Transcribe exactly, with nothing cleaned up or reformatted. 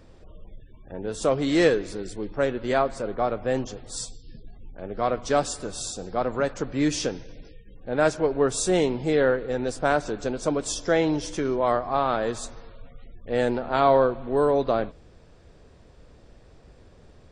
And so He is, as we prayed at the outset, a God of vengeance and a God of justice and a God of retribution. And that's what we're seeing here in this passage. And it's somewhat strange to our eyes in our world. I